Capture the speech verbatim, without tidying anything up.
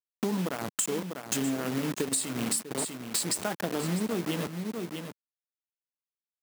un braccio, un braccio generalmente il sinistro, sinistro si stacca dal muro e viene muro e viene